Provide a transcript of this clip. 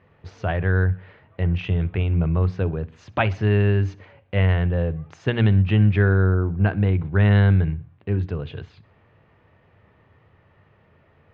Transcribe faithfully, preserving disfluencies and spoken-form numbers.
cider and champagne mimosa with spices and a cinnamon ginger nutmeg rim, and it was delicious.